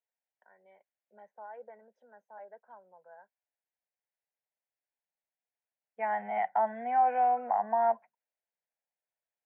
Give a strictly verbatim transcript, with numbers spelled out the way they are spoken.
Yani mesai benim için mesaide kalmalı. Yani anlıyorum ama